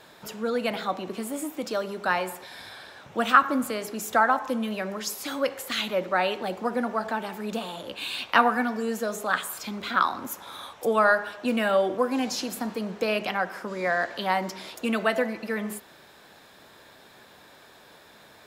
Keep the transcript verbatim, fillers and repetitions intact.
It's really gonna help you, because this is the deal, you guys. What happens is we start off the new year and we're so excited, right? Like we're gonna work out every day and we're gonna lose those last ten pounds. Or, you know, we're gonna achieve something big in our career. And, you know, whether you're in